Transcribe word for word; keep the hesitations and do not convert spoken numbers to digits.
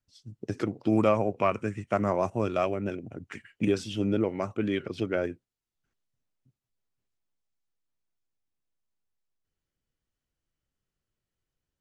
estructuras o partes que están abajo del agua en el mar. Y esos son de lo más peligrosos que hay.